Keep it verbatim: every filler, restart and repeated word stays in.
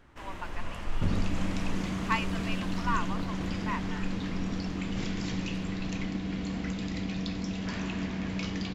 ตัวปกติใครจะไปรู้ล่ะว่าผมคิดแบบนั้น